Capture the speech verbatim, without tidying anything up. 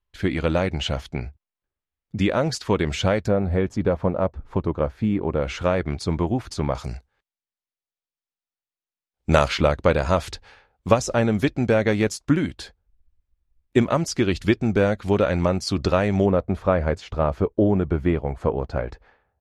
für ihre Leidenschaften. Die Angst vor dem Scheitern hält sie davon ab, Fotografie oder Schreiben zum Beruf zu machen. Nachschlag bei der Haft. Was einem Wittenberger jetzt blüht. Im Amtsgericht Wittenberg wurde ein Mann zu drei Monaten Freiheitsstrafe ohne Bewährung verurteilt.